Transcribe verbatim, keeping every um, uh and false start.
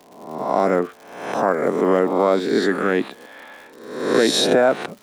auto part of the road was, is a great, great step.